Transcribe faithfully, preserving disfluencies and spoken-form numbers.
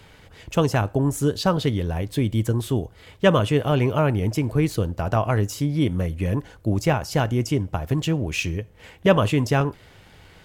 创下公司上市以来最低增速。亚马逊二零二二年净亏损达到二十七亿美元，股价下跌近百分之五十。亚马逊将